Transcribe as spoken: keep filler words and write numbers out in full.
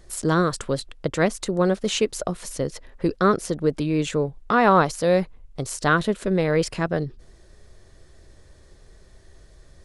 This last was addressed to one of the ship's officers, who answered with the usual, "Aye, aye, sir," and started for Mary's cabin.